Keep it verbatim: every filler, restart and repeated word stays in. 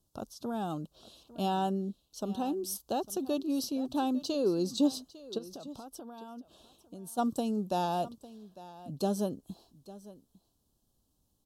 putzed around. And sometimes that's a good use of your time too, is just just to putz around in something that doesn't doesn't